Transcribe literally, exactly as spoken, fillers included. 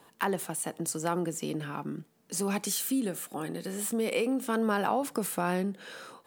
alle Facetten zusammen gesehen haben. So hatte ich viele Freunde. Das ist mir irgendwann mal aufgefallen